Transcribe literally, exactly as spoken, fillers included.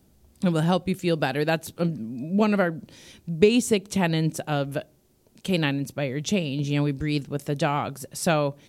It will help you feel better. That's um, one of our basic tenets of canine-inspired change. You know, we breathe with the dogs. So